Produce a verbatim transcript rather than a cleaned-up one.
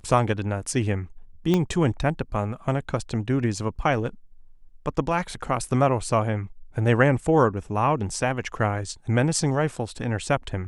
Tsonga did not see him, being too intent upon the unaccustomed duties of a pilot, but the blacks across the meadow saw him, and they ran forward with loud and savage cries and menacing rifles to intercept him.